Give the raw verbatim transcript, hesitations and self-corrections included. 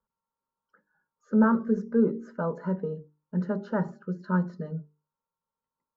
Samantha's boots felt heavy, and her chest was tightening.